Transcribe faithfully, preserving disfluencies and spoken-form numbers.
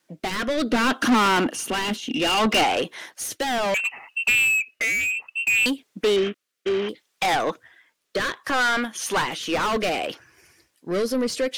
babbel.com slash y'all gay, spelled B E L dot com slash y'all gay. Rules and restrictions